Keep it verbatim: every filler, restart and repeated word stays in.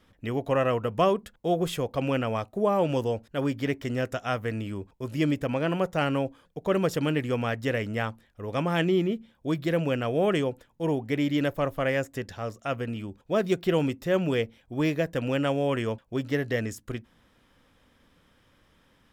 Nĩ ũgũkora roundabout ũgũcoka mwena waku wa ũmotho na wĩingĩre Kenyatta Avenue ũthiĩ mita magana matano ũkore macemanĩrio ma njĩra inya, rũgama hanini wĩingĩre mwena wa ũrĩo ũrũngĩrĩirie na barabara ya State House Avenue, wathiĩ kilomita ĩmwe wĩgate mwena wa ũrĩo wĩingĩre Dennis Pritt.